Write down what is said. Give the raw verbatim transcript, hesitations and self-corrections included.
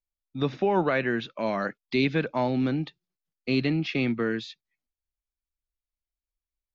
The four writers are David Almond, Aidan Chambers,